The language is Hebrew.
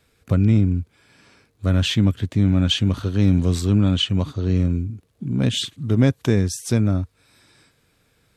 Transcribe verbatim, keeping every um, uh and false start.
פנים, ואנשים מקליטים עם אנשים אחרים, ועוזרים לאנשים אחרים. באמת סצנה